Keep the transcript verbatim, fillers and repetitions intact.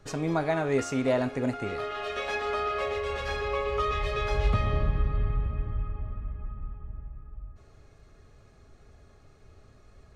Esas mismas ganas de seguir adelante con esta idea.